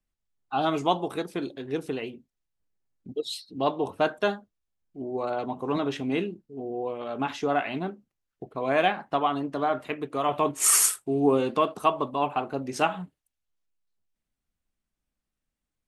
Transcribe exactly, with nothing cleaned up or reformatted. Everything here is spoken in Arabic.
انا مش بطبخ غير في ال- غير في العيد. بص، بطبخ فته ومكرونه بشاميل ومحشي ورق عنب وكوارع. طبعا انت بقى بتحب الكوارع وتقعد وتقعد تخبط بقى الحركات دي، صح؟